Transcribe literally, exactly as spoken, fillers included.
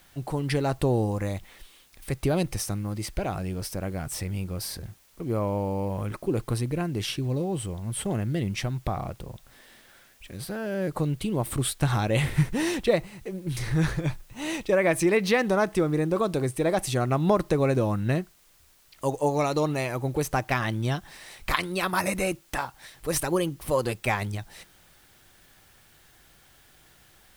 un congelatore. Effettivamente stanno disperati queste ragazze, i Migos. Proprio il culo è così grande e scivoloso, non sono nemmeno inciampato. Cioè, se continuo a frustare. cioè, cioè, ragazzi, leggendo un attimo mi rendo conto che questi ragazzi ce l'hanno a morte con le donne. O, o con la donna, o con questa cagna. Cagna maledetta. Questa pure in foto è cagna.